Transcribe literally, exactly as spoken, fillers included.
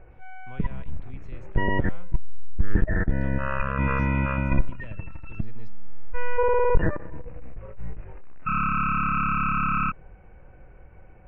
Moja intuicja jest taka, że to wymaga liderów, którzy z jednej strony